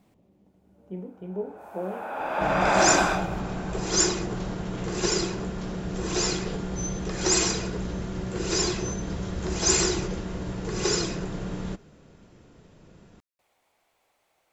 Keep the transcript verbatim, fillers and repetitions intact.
Timbuk, timbuk, boy.